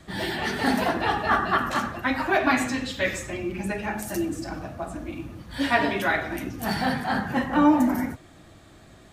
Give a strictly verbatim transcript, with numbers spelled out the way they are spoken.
I quit my Stitch Fix thing because they kept sending stuff that wasn't me. It had to be dry cleaned. Oh my